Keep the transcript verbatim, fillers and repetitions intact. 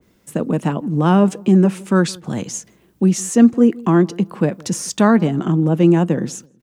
that without love in the first place, we simply aren't equipped to start in on loving others.